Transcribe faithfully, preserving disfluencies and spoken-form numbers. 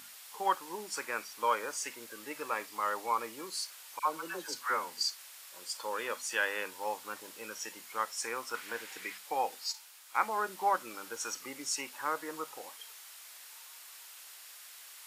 Court rules against lawyers seeking to legalize marijuana use on religious grounds. And story of C I A involvement in inner-city drug sales admitted to be false. I'm Oren Gordon, and this is B B C Caribbean Report.